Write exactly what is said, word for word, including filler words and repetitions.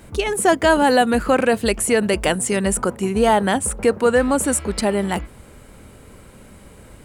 quien sacaba la mejor reflexión de canciones cotidianas que podemos escuchar en la